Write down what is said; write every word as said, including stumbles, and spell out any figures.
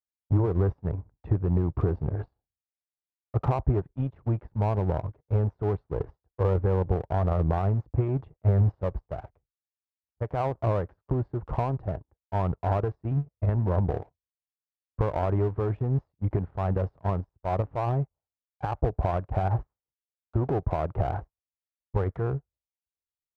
You are listening to The New Prisoners. A copy of each week's monologue and source list are available on our Minds page and Substack. Check out our exclusive content on Odyssey and Rumble. For audio versions, you can find us on Spotify, Apple Podcasts, Google Podcasts, Breaker,